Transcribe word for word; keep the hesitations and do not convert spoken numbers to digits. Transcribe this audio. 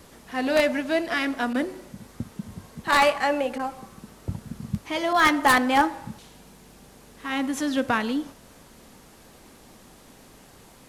Hello everyone, I am Aman. Hi, I'm Megha. Hello, I'm Tanya. Hi, this is Rupali.